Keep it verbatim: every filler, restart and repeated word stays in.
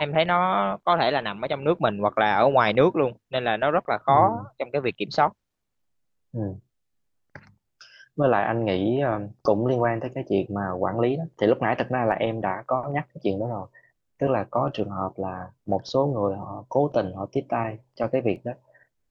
em thấy nó có thể là nằm ở trong nước mình hoặc là ở ngoài nước luôn, nên là nó rất là khó ừ. trong cái việc kiểm soát. Ừ. Với lại anh nghĩ uh, cũng liên quan tới cái chuyện mà quản lý đó. Thì lúc nãy thật ra là em đã có nhắc cái chuyện đó rồi. Tức là có trường hợp là một số người họ cố tình họ tiếp tay cho cái việc đó.